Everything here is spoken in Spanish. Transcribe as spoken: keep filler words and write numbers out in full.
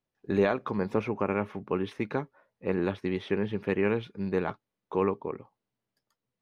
Leal comenzó su carrera futbolística en las divisiones inferiores de la Colo-Colo.